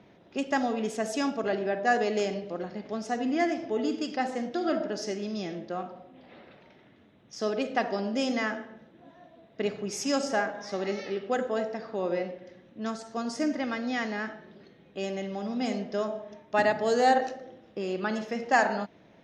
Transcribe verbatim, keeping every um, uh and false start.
que esta movilización por la libertad de Belén, por las responsabilidades políticas en todo el procedimiento, sobre esta condena prejuiciosa sobre el cuerpo de esta joven, nos concentre mañana en el monumento para poder eh, manifestarnos